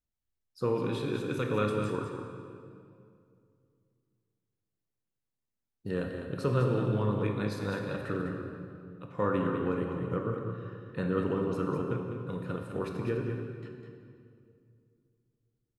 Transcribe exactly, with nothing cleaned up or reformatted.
So it's, it's, it's like a last resort. Yeah, like sometimes we'll want a late night snack after a party or a wedding or whatever, and they're the only ones that are open, and we're kind of forced to get it.